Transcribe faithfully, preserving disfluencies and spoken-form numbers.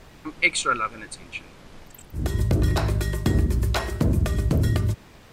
extra love and attention.